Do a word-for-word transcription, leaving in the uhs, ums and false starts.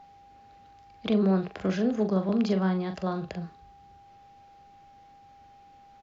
ремонт пружин в угловом диване атланта